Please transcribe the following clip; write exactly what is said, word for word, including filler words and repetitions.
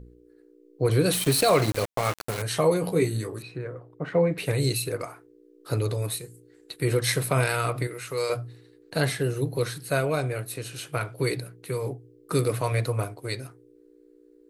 我觉得学校里的话，可能稍微会有一些，稍微便宜一些吧，很多东西，就比如说吃饭呀，比如说，但是如果是在外面儿其实是蛮贵的，就各个方面都蛮贵的。